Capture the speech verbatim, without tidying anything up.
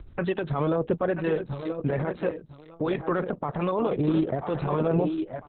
যেটা ঝামেলা হতে পারে যে দেখা যাচ্ছে ওই প্রোডাক্টটা পাঠানো হলো, এই এত ঝামেলার মধ্যে